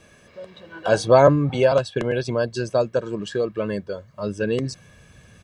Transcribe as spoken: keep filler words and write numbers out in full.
Es van enviar les primeres imatges d'alta resolució del planeta, els anells i els planetes.